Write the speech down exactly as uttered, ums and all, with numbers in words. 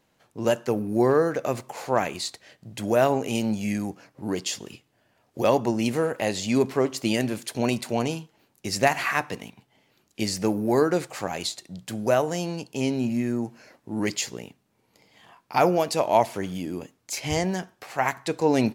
Let the word of Christ dwell in you richly. Well, believer, as you approach the end of twenty twenty, is that happening? Is the word of Christ dwelling in you richly? I want to offer you ten practical